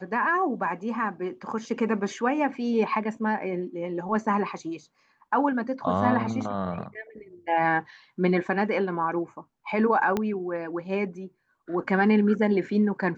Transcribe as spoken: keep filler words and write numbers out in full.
الغردقة، وبعديها بتخش كده بشوية في حاجة اسمها ال- اللي هو سهل حشيش. أول ما تدخل سهل حشيش هتلاقي اه. ده من ال- من الفنادق اللي معروفة، حلوة قوي و- وهادي. وكمان الميزة اللي فيه إنه كان